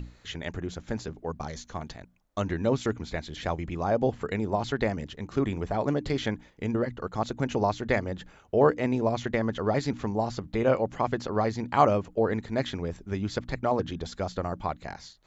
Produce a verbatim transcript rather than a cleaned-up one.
and produce offensive or biased content. Under no circumstances shall we be liable for any loss or damage, including, without limitation, indirect or consequential loss or damage, or any loss or damage arising from loss of data or profits arising out of or in connection with the use of technology discussed on our podcast.